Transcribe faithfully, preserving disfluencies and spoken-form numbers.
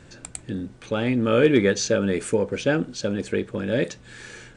In plain mode we get seventy-four percent, seventy-three point eight.